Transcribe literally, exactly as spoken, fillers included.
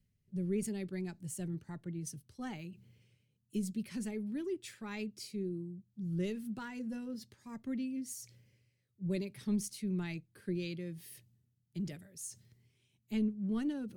The reason I bring up the seven properties of play is because I really try to live by those properties when it comes to my creative endeavors. And one of